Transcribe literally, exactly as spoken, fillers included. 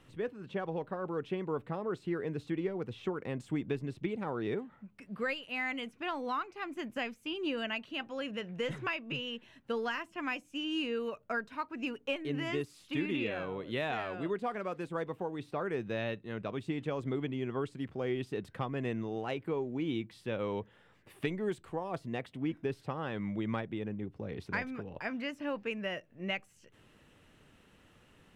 Smith of the Chapel Hill Carrboro Chamber of Commerce here in the studio with a short and sweet business beat. How are you? G- great, Aaron. It's been a long time since I've seen you, and I can't believe that this might be the last time I see you or talk with you in, in this, this studio. studio. Yeah, so. We were talking about this right before we started, that you know W C H L is moving to University Place. It's coming in like a week, so fingers crossed next week this time we might be in a new place. So that's I'm, cool. I'm just hoping that next